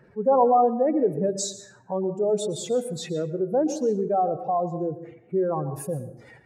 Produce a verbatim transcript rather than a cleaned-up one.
We got a lot of negative hits on the dorsal surface here, but eventually we got a positive here on the fin.